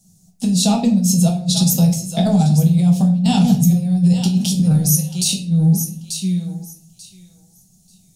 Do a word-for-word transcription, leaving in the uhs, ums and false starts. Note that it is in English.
The shopping list is always just like, everyone, what do you got for me now? Because they're the gatekeepers to, to,